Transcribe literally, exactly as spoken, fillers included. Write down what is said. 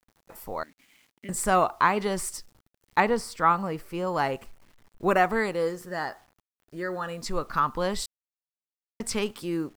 before. And so I just, I just strongly feel like whatever it is that you're wanting to accomplish, it's going to take you